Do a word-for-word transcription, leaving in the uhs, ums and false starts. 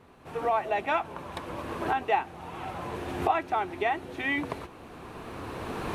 The right leg up and down. Five times again. Two,